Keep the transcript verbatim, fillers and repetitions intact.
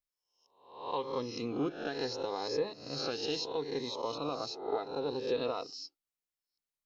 El contingut d'aquesta base es regeix pel que disposa la base quarta de les generals.